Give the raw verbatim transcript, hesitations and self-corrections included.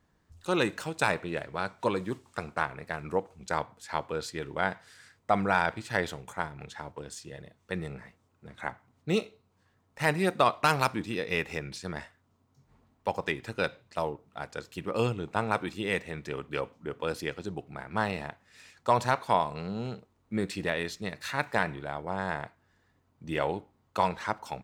ก็เลยเข้าใจไปใหญ่ว่ากลยุทธ์ต่างๆในการรบของชาวชาวเปอร์เซียหรือว่าตำราพิชัยสงครามของชาวเปอร์เซียเนี่ยเป็นยังไงนะครับนี่แทนที่จะตั้งรับอยู่ที่เอเธนส์ใช่ไหมปกติถ้าเกิดเราอาจจะคิดว่าเออหรือตั้งรับอยู่ที่เอเธนส์เดี๋ยวเดี๋ยวเดี๋ยวเปอร์เซียเขาจะบุกมาไม่ฮะกองทัพของมิลทิไดอัสเนี่ยคาดการณ์อยู่แล้วว่าเดี๋ยวกองทัพของ